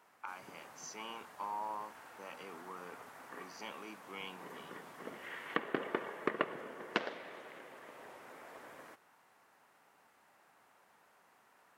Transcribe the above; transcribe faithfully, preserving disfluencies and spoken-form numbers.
I had seen all that it would presently bring me.